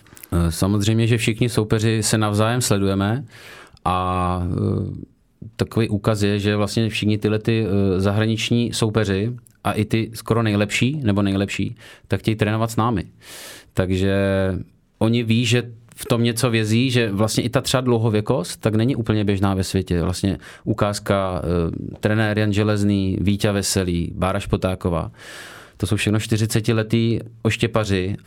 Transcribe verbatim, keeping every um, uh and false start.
Samozřejmě, že všichni soupeři se navzájem sledujeme a takový úkaz je, že vlastně všichni tyhle ty zahraniční soupeři a i ty skoro nejlepší nebo nejlepší, tak chtějí trénovat s námi. Takže oni ví, že v tom něco vězí, že vlastně i ta třeba dlouhověkost, tak není úplně běžná ve světě. Vlastně ukázka e, trenér Jan Železný, Víťa Veselý, Bára Špotáková. To jsou všechno čtyřicetiletí oštěpaři